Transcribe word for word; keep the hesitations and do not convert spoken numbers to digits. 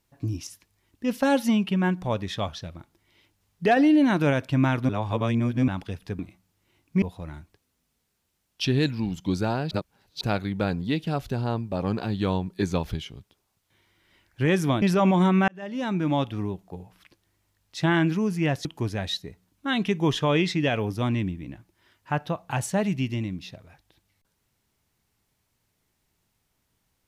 نیست. به فرض اینکه من پادشاه شوم، دلیلی ندارد که مردم لاهاباینودم قفته می بخورند. چهل روز گذشت، تقریباً یک هفته هم بر آن ایام اضافه شد. رضوان، میرزا محمد علی هم به ما دروغ گفت. چند روزی از گذشته، من که گشایشی در اوضاع نمی بینم. حتی اثری دیده نمی شود.